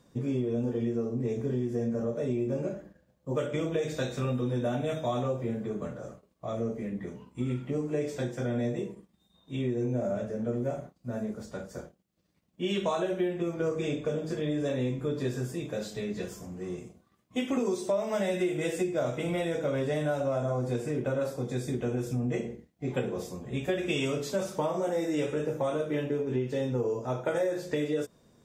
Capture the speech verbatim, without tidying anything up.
Egg ఈ విధంగా release అవుతుంది. ఎగ్ రిలీజ్ అయిన తర్వాత ఈ విధంగా ఒక ట్యూబ్ లైక్ స్ట్రక్చర్ ఉంటుంది. దాన్నే ఫాలోపియన్ ట్యూబ్ అంటారు. Fallopian tube. ఈ ట్యూబ్ లైక్ స్ట్రక్చర్ అనేది ఈ విధంగా జనరల్ గా దాని యొక్క స్ట్రక్చర్. ఈ ఫాలోపియన్ ట్యూబ్ లోకి ఇక్కడ నుంచి రిలీజ్ అయిన ఎగ్ వచ్చేసేసి ఇక్కడ స్టే చేస్తుంది. ఇప్పుడు స్పర్మ్ అనేది బేసిక్ గా ఫీమేల్ యొక్క వెజైనా ద్వారా వచ్చేసి యుటరస్ వచ్చేసి యుటరస్ నుండి ఇక్కడికి వస్తుంది. ఇక్కడికి వచ్చిన స్పర్మ్ అనేది ఎప్పుడైతే ఫాలోపియన్ ట్యూబ్ రీచ్ అయిందో అక్కడే స్టే చేస్తుంది.